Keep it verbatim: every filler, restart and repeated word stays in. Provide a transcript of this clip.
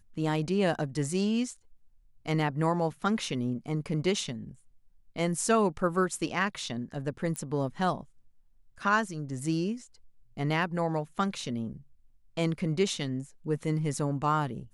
the idea of disease and abnormal functioning and conditions, and so perverts the action of the principle of health, causing diseased and abnormal functioning and conditions within his own body.